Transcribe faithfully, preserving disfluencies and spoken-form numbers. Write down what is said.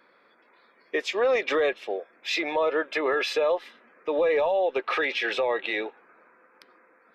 "It's really dreadful," she muttered to herself, "the way all the creatures argue."